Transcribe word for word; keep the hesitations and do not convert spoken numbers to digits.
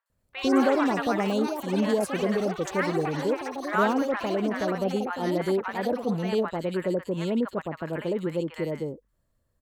பின்வரும் அட்டவணை இந்தியா சுதந்திரம் பெற்றதிலிருந்து இராணுவ தலைமை தளபதி அல்லது அதற்கு முந்தைய பதவிகளுக்கு நியமிக்கப்பட்டவர்களை விவரிக்கிறது.